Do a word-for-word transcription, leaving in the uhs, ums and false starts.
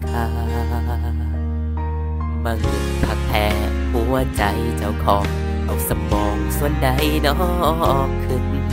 ค่ามาเงินผักแท้หัวใจเจ้าของเอาสมองส่วนใดนอขึ้น